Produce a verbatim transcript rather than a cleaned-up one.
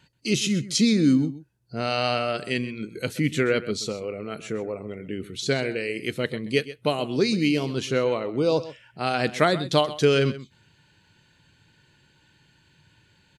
issue two uh, in a future episode. I'm not sure what I'm going to do for Saturday. If I can get Bob Levy on the show, I will. Uh, I tried to talk to him.